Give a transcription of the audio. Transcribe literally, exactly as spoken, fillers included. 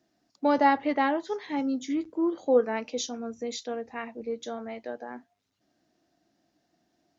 مادر پدراتون همینجوری گول خوردن که شما زشتا رو تحویل جامعه دادن.